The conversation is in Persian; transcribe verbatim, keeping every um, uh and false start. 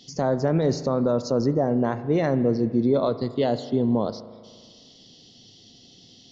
مستلزم استانداردسازی در نحوه اندازه‌گیری عاطفی از سوی ماست.